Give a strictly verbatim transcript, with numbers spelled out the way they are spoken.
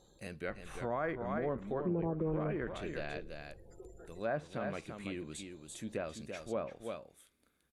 And prior, more importantly, prior to that, the last time I competed was two thousand twelve.